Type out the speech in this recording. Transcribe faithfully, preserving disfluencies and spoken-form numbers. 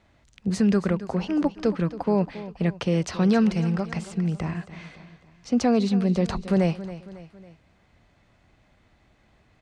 웃음도 그렇고 행복도 그렇고 이렇게 전염되는 것 같습니다. 신청해주신 분들 덕분에